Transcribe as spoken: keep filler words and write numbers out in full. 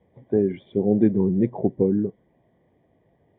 Le cortège se rendait dans la nécropole.